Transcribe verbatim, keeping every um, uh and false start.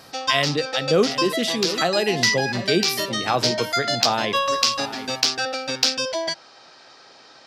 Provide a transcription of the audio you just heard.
And a note, this issue is highlighted in Golden Gates, the housing book written by